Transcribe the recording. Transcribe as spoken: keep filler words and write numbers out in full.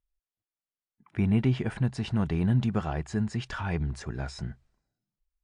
Venedig öffnet sich nur denen, die bereit sind, sich treiben zu lassen.